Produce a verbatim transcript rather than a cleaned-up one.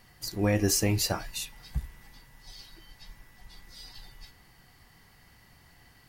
cinquenta centavos